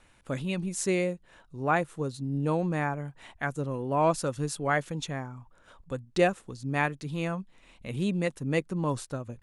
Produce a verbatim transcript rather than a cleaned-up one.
For him, he said, life was no matter after the loss of his wife and child, but death was matter to him, and he meant to make the most of it.